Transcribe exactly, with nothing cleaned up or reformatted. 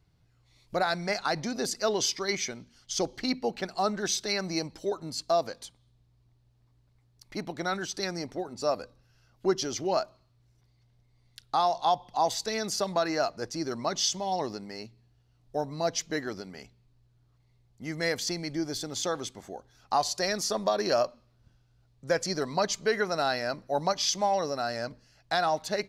But I, may, I do this illustration so people can understand the importance of it. People can understand the importance of it, which is what? I'll, I'll, I'll stand somebody up that's either much smaller than me or much bigger than me. You may have seen me do this in a service before. I'll stand somebody up that's either much bigger than I am or much smaller than I am, and I'll take